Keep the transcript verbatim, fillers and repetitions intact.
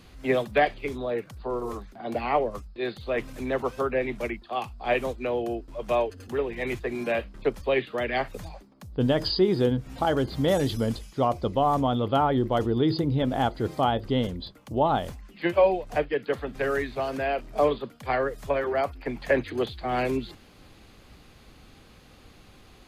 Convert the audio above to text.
You know, that came later for an hour. It's like I never heard anybody talk. I don't know about really anything that took place right after that. The next season, Pirates management dropped the bomb on LaValliere by releasing him after five games. Why? Joe, I've got different theories on that. I was a Pirate player rep, contentious times.